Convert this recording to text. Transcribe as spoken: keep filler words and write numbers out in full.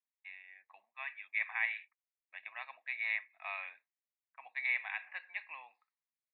thì cũng có nhiều game hay, và trong đó có một cái game ờ có một cái game mà anh thích nhất luôn